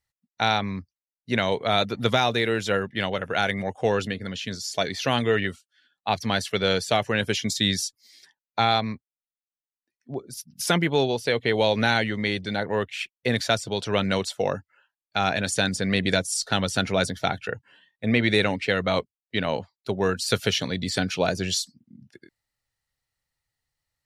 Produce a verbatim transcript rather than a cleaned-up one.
um, you know, uh, the, the validators are, you know, whatever, adding more cores, making the machines slightly stronger. You've optimized for the software inefficiencies. Um, some people will say, okay, well, now you've made the network inaccessible to run nodes for, uh, in a sense, and maybe that's kind of a centralizing factor. And maybe they don't care about, you know, the word sufficiently decentralized. They're just